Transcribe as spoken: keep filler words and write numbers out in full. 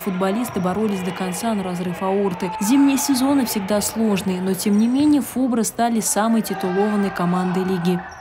Футболисты боролись до конца на разрыв аорты. Зимние сезоны всегда сложные, но тем не менее ФОБРы стали самой титулованной командой лиги.